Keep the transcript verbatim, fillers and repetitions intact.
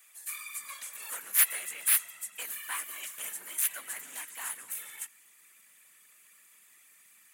Con ustedes, el padre Ernesto María Caro.